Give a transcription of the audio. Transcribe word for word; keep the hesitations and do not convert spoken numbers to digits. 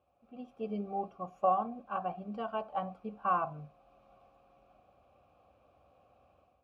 Erheblich, die den Motor Vorn-, aber Hinterradantrieb haben.